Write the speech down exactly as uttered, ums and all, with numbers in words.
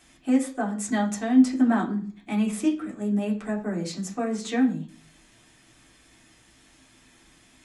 His thoughts now turned to the mountain, and he secretly made preparations for his journey.